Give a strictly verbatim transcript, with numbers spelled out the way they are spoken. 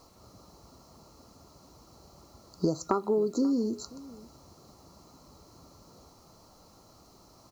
Я смогу удивить.